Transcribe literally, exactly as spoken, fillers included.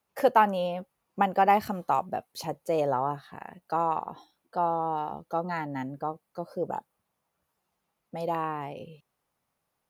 คือตอนนี้มันก็ได้คำตอบแบบชัดเจนแล้วอะค่ะ ก็ ก็ ก็งานนั้นก็ ก็คือแบบ ไม่ได้